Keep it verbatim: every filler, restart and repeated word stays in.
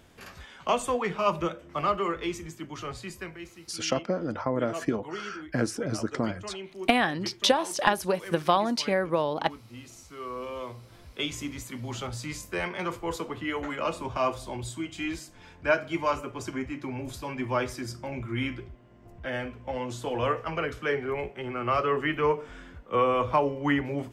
Also, we have the another A C distribution system, basically. The shopper, and how would I feel as, as the client? And just as with the volunteer role at this uh, A C distribution system, and of course over here we also have some switches that give us the possibility to move some devices on grid and on solar. I'm going to explain to you in another video uh, how we move